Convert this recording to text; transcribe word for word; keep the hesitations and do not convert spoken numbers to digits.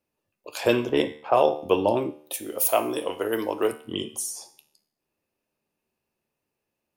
Henry Pal belonged to a family of very moderate means.